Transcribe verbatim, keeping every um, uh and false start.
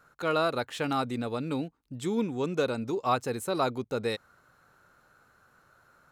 ಮಕ್ಕಳ ರಕ್ಷಣಾ ದಿನವನ್ನು ಜೂನ್ ಒಂದರಂದು ಆಚರಿಸಲಾಗುತ್ತದೆ.